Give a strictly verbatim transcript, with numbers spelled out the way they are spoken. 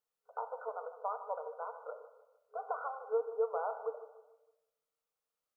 ethical and responsible manufacturing. Get the high ingredients you love with